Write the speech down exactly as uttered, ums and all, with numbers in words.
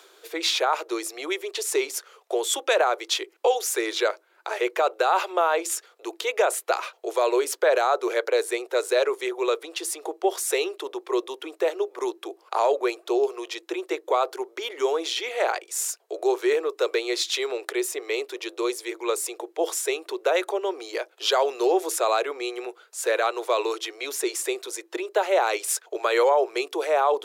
Fechar dois mil e vinte e seis com superávit, ou seja, arrecadar mais do que gastar. O valor esperado representa zero vírgula vinte e cinco por cento do produto interno bruto, algo em torno de trinta e quatro bilhões de reais. O governo também estima um crescimento de dois vírgula cinco por cento da economia. Já o novo salário mínimo será no valor de mil seiscentos e trinta reais, o maior aumento real